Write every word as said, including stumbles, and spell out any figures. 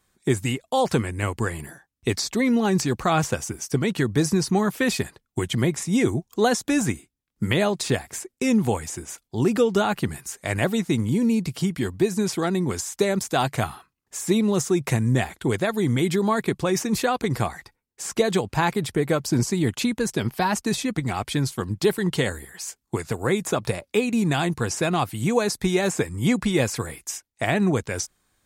is the ultimate no-brainer. It streamlines your processes to make your business more efficient, which makes you less busy. Mail checks, invoices, legal documents, and everything you need to keep your business running with Stamps dot com. Seamlessly connect with every major marketplace and shopping cart. Schedule package pickups and see your cheapest and fastest shipping options from different carriers, with rates up to eighty-nine percent off U S P S and U P S rates. And with this...